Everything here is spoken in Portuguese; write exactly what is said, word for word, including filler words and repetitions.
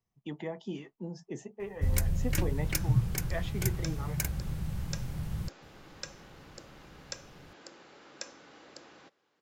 E o pior é que esse, é, você foi, né? Tipo, eu acho que de três anos.